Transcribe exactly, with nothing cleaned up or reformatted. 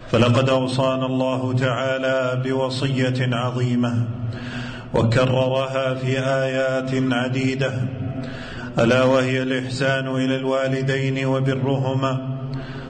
فلقد أوصانا الله تعالى بوصية عظيمة وكررها في آيات عديدة، ألا وهي الإحسان إلى الوالدين وبرهما